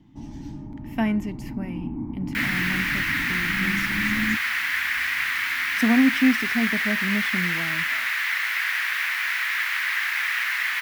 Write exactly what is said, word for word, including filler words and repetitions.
finds its way into our mental field resources. So when we choose to take that recognition away,